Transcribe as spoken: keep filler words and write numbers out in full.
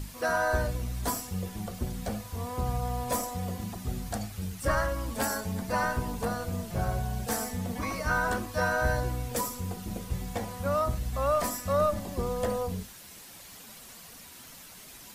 噔噔噔噔噔噔 We are done. Oh, oh, oh, oh.